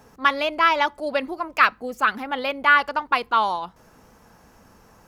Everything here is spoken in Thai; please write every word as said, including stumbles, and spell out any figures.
มันเล่นได้แล้วกูเป็นผู้กำกับกูสั่งให้มันเล่นได้ก็ต้องไปต่อ